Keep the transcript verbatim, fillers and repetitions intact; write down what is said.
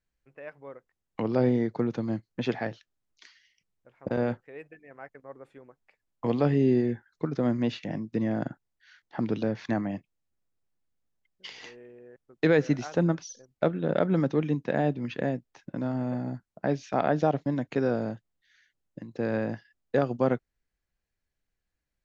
انت ايه اخبارك؟ والله كله تمام ماشي الحال. الحمد لله آه بخير. ايه الدنيا معاك النهارده في يومك؟ والله كله تمام ماشي يعني الدنيا الحمد لله في نعمة يعني. إيه ايه بقى يا كنت سيدي، قاعد استنى بس زهقان. قبل قبل ما تقول لي انت قاعد ومش قاعد. انا عايز عايز اعرف منك كده، انت ايه اخبارك